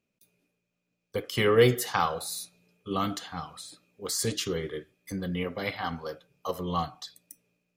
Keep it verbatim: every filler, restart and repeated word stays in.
The curate's house, Lunt House, was situated in the nearby hamlet of Lunt.